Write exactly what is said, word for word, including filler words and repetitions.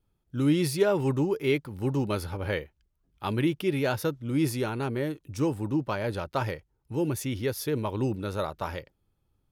لوئیزیا voodoo ایک voodoo مذہب ہے۔ امریکی ریاست لوئیزیانا میں جو وُڈوو پایا جاتا ہے وہ مسیحیت سے مغلوب نظر آتا ہے۔